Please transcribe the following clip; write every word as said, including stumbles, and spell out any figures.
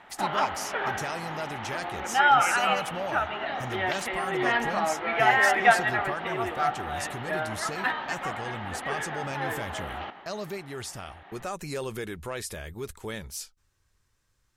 sixty bucks, Italian leather jackets, no, and so much more. And the yeah, best part about Prince, they exclusively partner with factories committed to safe, ethical, and responsible manufacturing. Elevate your style without the elevated price tag with Quince.